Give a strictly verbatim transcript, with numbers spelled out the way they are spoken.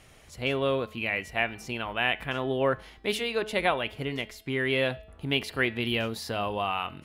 Halo. If you guys haven't seen all that kind of lore, make sure you go check out like Hidden Xperia. He makes great videos, so um,